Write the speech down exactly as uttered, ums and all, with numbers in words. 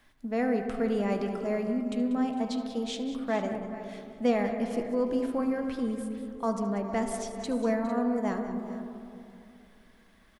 Very pretty, I declare you do my education credit. There, if it will be for your peace, I'll do my best to wear on without.